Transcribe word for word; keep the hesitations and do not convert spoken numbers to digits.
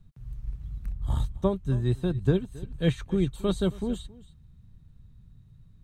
Xeṭṭant di taddart acku yeṭṭef-as afus